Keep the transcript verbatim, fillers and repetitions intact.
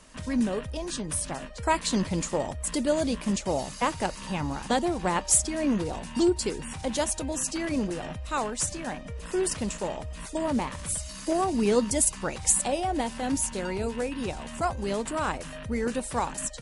remote engine start, traction control, stability control, backup camera, leather-wrapped steering wheel, Bluetooth, adjustable steering wheel, power steering, cruise control, floor mats, four-wheel disc brakes, A M F M stereo radio, front-wheel drive, rear defrost,